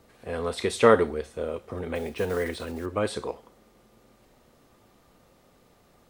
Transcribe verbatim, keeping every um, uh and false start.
And let's get started with uh, permanent magnet generators on your bicycle.